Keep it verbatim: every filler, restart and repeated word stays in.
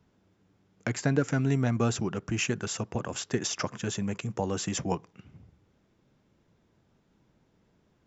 extended family members would appreciate the support of state structures in making policies work